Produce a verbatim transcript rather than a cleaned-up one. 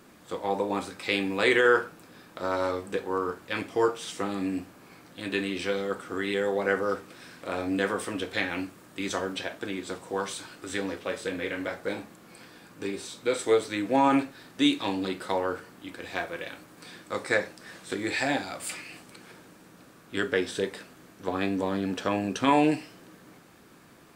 So all the ones that came later uh, that were imports from Indonesia or Korea or whatever, um, never from Japan. These are Japanese, of course. It was the only place they made them back then. These, this was the one, the only color you could have it in. Okay, so you have your basic volume, volume, tone, tone.